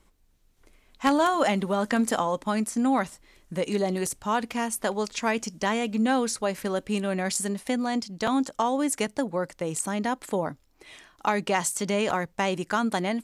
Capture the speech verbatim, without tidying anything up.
Hello and welcome to All Points North, the Yle News podcast that will try to diagnose why Filipino nurses in Finland don't always get the work they signed up for. Our guests today are Päivi Kantanen